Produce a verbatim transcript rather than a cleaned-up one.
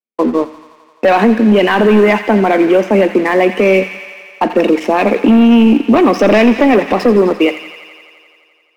Te vas a llenar de ideas tan maravillosas y al final hay que aterrizar y, bueno, ser realista en el espacio que uno tiene.